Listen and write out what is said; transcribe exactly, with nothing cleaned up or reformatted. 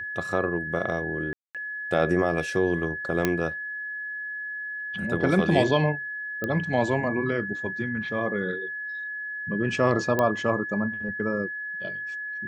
التخرج بقى والتقديم على شغل والكلام ده، أنا هتبقوا كلمت فاضيين؟ معظمهم كلمت معظمهم قالوا لي يبقوا فاضيين من شهر، ما بين شهر سبعة لشهر تمانية كده يعني،